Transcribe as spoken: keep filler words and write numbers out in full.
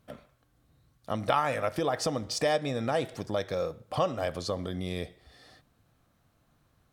I'm dying. I feel like someone stabbed me in the knife with like a hunting knife or something. Yeah.